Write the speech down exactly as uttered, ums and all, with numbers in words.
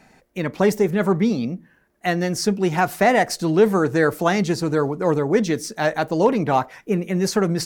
in a place they've never been, and then simply have FedEx deliver their flanges or their or their widgets at, at the loading dock in, in this sort of